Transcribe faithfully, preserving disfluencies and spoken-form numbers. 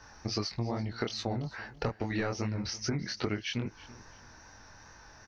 заснуванню Херсона та пов'язаним з цим історичним